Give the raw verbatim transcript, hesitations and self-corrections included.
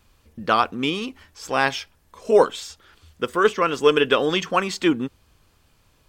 dot me slash course. The first run is limited to only twenty students.